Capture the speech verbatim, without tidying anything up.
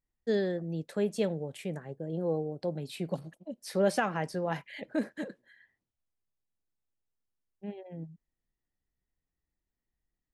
是你推荐我去哪一个？因为我都没去过，除了上海之外。嗯